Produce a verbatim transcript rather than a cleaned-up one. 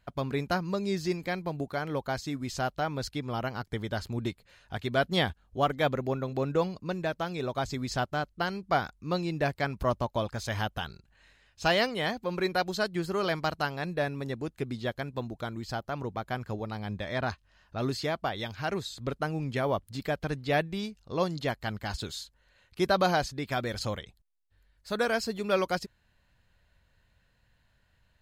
pemerintah mengizinkan pembukaan lokasi wisata meski melarang aktivitas mudik. Akibatnya, warga berbondong-bondong mendatangi lokasi wisata tanpa mengindahkan protokol kesehatan. Sayangnya, pemerintah pusat justru lempar tangan dan menyebut kebijakan pembukaan wisata merupakan kewenangan daerah. Lalu siapa yang harus bertanggung jawab jika terjadi lonjakan kasus? Kita bahas di K B R Sore. Saudara, sejumlah lokasi